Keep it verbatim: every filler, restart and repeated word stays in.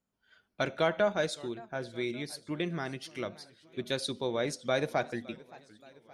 Arcata High School has various student-managed clubs which are supervised by the faculty.